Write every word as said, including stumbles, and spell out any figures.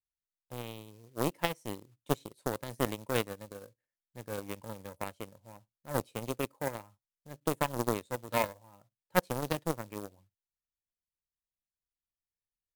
诶，我一开始就写错，但是临柜的那个那个员工也没有发现的话，那我钱就被扣啦。那对方如果也收不到的话，他钱会再退还给我吗？